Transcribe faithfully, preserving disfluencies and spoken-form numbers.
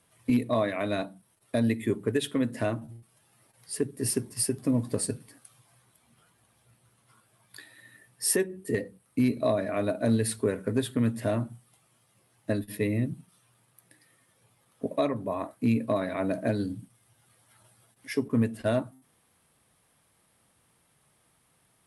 اي اي على ال كيوب قديش قيمتها؟ ستة ستة ستة نقطة ستة. ستة اي اي على ال سكوير قديش قيمتها؟ ألفين. وأربعة اي اي على ال شو قيمتها؟